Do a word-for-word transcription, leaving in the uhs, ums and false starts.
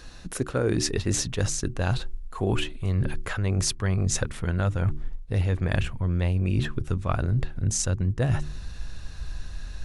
To close, it is suggested that, caught in a cunning spring set for another, they have met or may meet with a violent and sudden death.